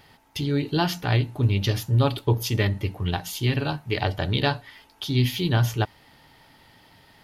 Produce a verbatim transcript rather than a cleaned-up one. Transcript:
Tiuj lastaj kuniĝas nord-okcidente kun la Sierra de Altamira, kie finas la